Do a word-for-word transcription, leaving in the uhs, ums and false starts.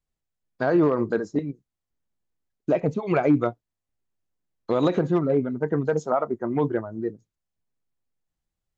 ايوه المدرسين. لا كان فيهم لعيبه، والله كان فيهم لعيبه. انا فاكر مدرس العربي كان مجرم عندنا.